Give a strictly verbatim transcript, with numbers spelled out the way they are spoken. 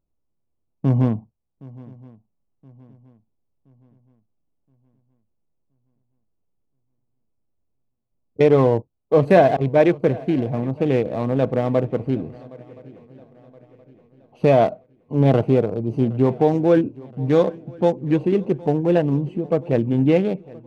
Ujú, ujú, ujú, ujú, ujú, ujú, ujú. Pero, o sea, hay varios perfiles, a uno se le, a uno le aprueban varios perfiles. O sea, me refiero, es decir, yo pongo el, yo, pon- yo soy el que pongo el anuncio para que alguien llegue